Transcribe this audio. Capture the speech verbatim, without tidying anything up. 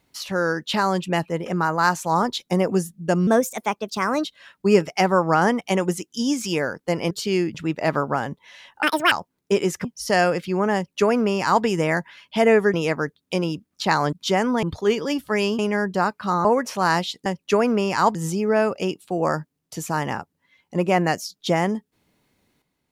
her challenge method in my last launch, and it was the most effective challenge we have ever run. And it was easier than any two we've ever run uh, as well. It is. So if you want to join me, I'll be there. Head over to any, ever, any challenge. Jen Lane, completely free dot com forward slash uh, join me. I'll zero eight four to sign up. And again, that's Jen